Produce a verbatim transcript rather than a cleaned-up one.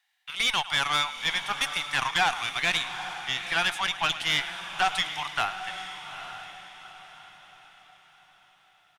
Lino per eventualmente interrogarlo e magari eh, tirare fuori qualche dato importante.